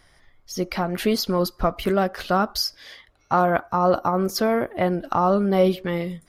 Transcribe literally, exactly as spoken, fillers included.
The country's most popular clubs are Al Ansar and Al Najm.